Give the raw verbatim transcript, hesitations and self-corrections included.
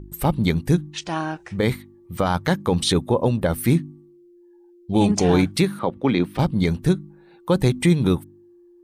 Pháp nhận thức, Beck và các cộng sự của ông đã viết, nguồn cội triết học của liệu pháp nhận thức có thể truy ngược